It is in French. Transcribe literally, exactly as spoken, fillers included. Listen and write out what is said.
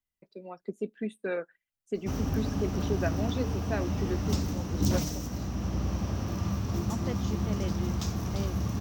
Exactement. Est-ce que c'est plus, heu, c'est du coup plus quelque chose à manger, c'est ça? Ou tu le fais sous forme de boisson? En fait, je fais les deux, mais